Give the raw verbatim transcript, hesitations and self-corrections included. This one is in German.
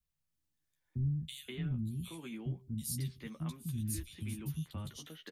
Air Koryo ist dem Amt für Zivilluftfahrt unterstellt.